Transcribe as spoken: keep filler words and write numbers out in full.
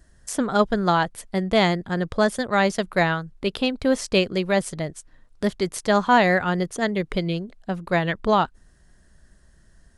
some open lots, and then, on a pleasant rise of ground, they came to a stately residence, lifted still higher on its underpinning of granite block.